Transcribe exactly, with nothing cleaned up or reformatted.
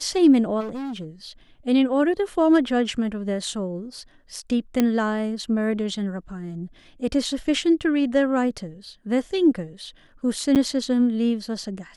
same in all ages, and in order to form a judgment of their souls, steeped in lies, murders, and rapine, it is sufficient to read their writers, their thinkers, whose cynicism leaves us aghast.